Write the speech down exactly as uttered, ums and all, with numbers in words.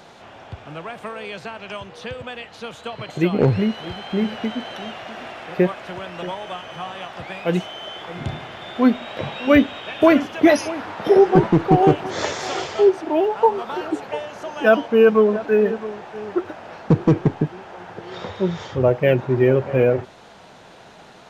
And the referee has added on two minutes of stoppage time. Oh, please, please, please, please, please. Work to win the ball back high up the pitch. Wait, wait, wait, yes! Oh my god! What's wrong? Ja, penalty. Well, I can't see the other player.